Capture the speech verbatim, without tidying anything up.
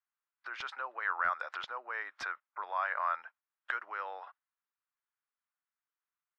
there's just no way around that. There's no way to rely on goodwill